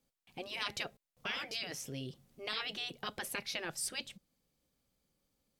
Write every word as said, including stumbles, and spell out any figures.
and you have to arduously navigate up a section of switch